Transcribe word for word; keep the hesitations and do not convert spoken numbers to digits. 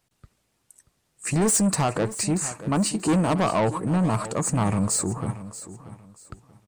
Viele sind tagaktiv, manche gehen aber auch in der Nacht auf Nahrungssuche.